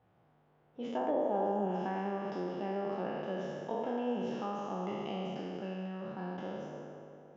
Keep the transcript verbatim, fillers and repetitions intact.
He started selling vinyl to vinyl collectors, opening his house on weekends to vinyl hunters.